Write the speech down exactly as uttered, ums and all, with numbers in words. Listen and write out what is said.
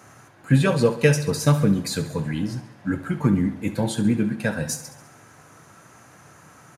Plusieurs orchestres symphoniques se produisent, le plus connu étant celui de Bucarest.